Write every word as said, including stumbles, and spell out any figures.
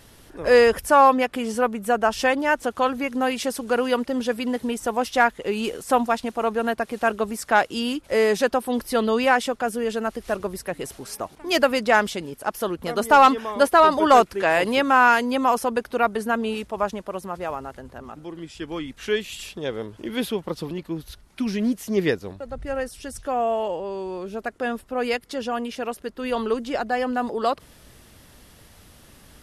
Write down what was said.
No. Chcą jakieś zrobić zadaszenia, cokolwiek, no i się sugerują tym, że w innych miejscowościach są właśnie porobione takie targowiska i że to funkcjonuje, a się okazuje, że na tych targowiskach jest pusto. Nie dowiedziałam się nic, absolutnie. Dostałam, dostałam ulotkę. Nie ma, nie ma osoby, która by z nami poważnie porozmawiała na ten temat. Burmistrz się boi przyjść, nie wiem, i wysłał pracowników, którzy nic nie wiedzą. To dopiero jest wszystko, że tak powiem, w projekcie, że oni się rozpytują ludzi, a dają nam ulotkę.